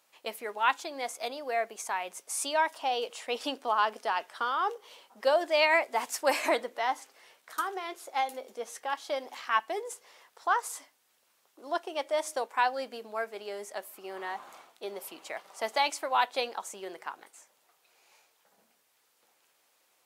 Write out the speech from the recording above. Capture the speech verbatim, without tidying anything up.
If you're watching this anywhere besides C R K trading blog dot com, go there. That's where the best comments and discussion happens. Plus, looking at this, there'll probably be more videos of Fiona in the future. So thanks for watching. I'll see you in the comments.